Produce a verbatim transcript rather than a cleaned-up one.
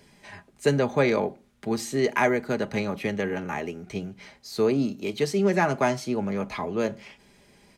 真的会有不是艾瑞克的朋友圈的人来聆听，所以也就是因为这样的关系，我们有讨论